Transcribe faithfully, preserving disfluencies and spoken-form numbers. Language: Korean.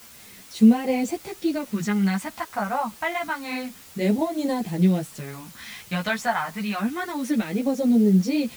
주말에 세탁기가 고장나 세탁하러 빨래방에 네 번이나 다녀왔어요. 여덟 살 아들이 얼마나 옷을 많이 벗어놓는지